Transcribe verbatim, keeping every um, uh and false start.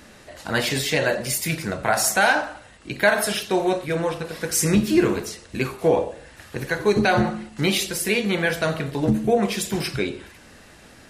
Она чрезвычайно действительно проста, и кажется, что вот ее можно как-то сымитировать легко. Это какое-то там нечто среднее между там, каким-то лубком и частушкой.